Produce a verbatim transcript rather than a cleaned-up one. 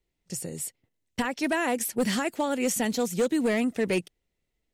Pack your bags with high-quality essentials you'll be wearing for vacation.